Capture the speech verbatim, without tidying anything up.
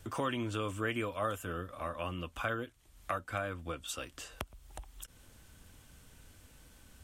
Recordings of Radio Arthur are on the Pirate Archive website.